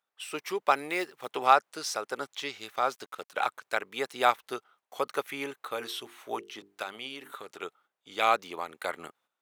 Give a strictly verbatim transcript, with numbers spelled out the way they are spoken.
سُہ چھُ پنِنہِ فتوحات تہٕ سلطنت چہِ حفاظتہٕ خٲطرٕ اکھ تربیت یافتہٕ، خۅد کفیل خالصہ فوج چہِ تعمیٖر خٲطرٕ یاد یِوان کرنہٕ۔